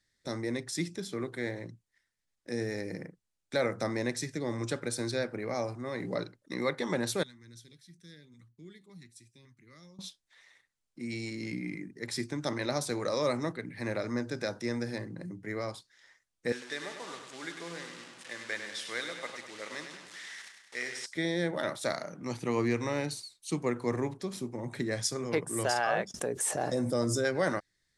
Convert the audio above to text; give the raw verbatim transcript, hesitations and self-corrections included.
también existe, solo que, eh, claro, también existe como mucha presencia de privados, ¿no? Igual, igual que en Venezuela. En Venezuela existen los públicos y existen privados. Y existen también las aseguradoras, ¿no? Que generalmente te atiendes en, en privados. El tema con los públicos en, en Venezuela particularmente es que, bueno, o sea, nuestro gobierno es súper corrupto, supongo que ya eso lo, lo sabes. Exacto, exacto. Entonces, bueno.